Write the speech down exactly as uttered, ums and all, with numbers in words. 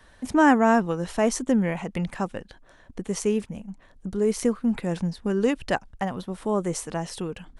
Since my arrival, the face of the mirror had been covered, but this evening the blue silken curtains were looped up, and it was before this that I stood.